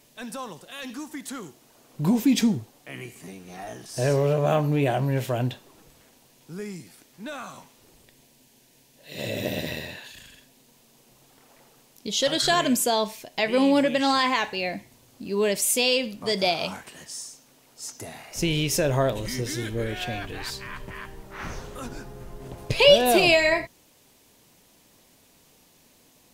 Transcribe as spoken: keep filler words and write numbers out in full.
And Donald, and Goofy too. Goofy too. Anything else? Hey, what about me? I'm your friend. Leave now. He should have shot himself. Everyone would have been a lot happier. You would have saved the day. Heartless. Stay. See, he said heartless. This is where it changes. Pete's yeah. here.